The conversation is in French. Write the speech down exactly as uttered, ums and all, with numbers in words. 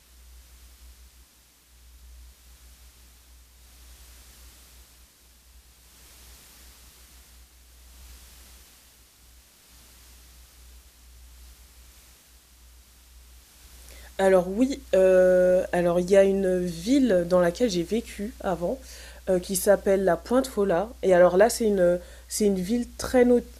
Alors oui, euh, alors il y a une ville dans laquelle j'ai vécu avant, euh, qui s'appelle la Pointe-Folard. Et alors là, c'est une, c'est une ville très, no-